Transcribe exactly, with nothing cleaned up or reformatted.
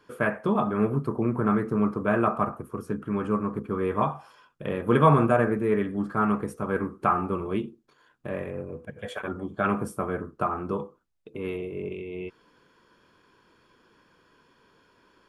Perfetto, abbiamo avuto comunque una meteo molto bella, a parte forse il primo giorno che pioveva. Eh, volevamo andare a vedere il vulcano che stava eruttando noi, eh, perché c'era il vulcano che stava eruttando. E